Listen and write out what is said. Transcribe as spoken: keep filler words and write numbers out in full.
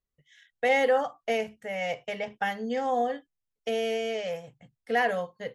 Pero este, el español, eh, claro, que